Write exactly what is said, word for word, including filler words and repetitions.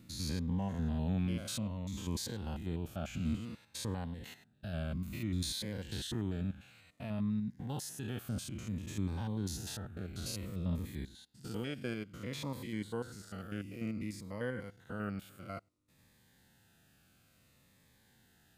The Marmonic sounds of Cellular fashion, ceramic, and is ruin. Um, what's the difference between the two? How is the circuit the same as other views? The way the traditional views work is that in these wire currents for that